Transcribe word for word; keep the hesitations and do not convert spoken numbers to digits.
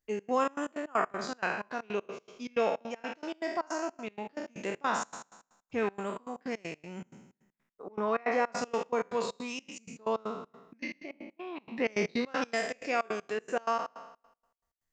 Es buen mantenedor personal, Juan Camilo. Y, lo, y a mí también me pasa lo mismo que a ti te pasa, que uno como que uno ve allá solo cuerpos fit y todo. De hecho, imagínate que ahorita estaba